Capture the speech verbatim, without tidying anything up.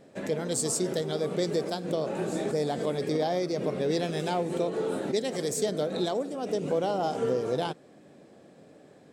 que no necesita y no depende tanto de la conectividad aérea porque vienen en auto, viene creciendo. La última temporada de verano